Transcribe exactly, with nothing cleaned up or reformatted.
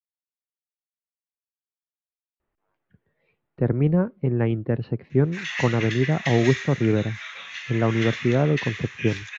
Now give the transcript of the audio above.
Termina en la intersección con Avenida Augusto Rivera, en la Universidad de Concepción.